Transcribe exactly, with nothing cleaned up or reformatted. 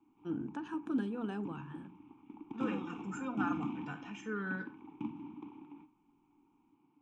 嗯，但它不能用来玩。对，它不是用来玩的，它是